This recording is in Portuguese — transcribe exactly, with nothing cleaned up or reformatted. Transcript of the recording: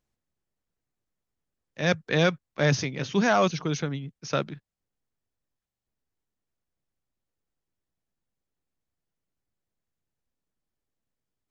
É, é, é assim, é surreal essas coisas pra mim, sabe?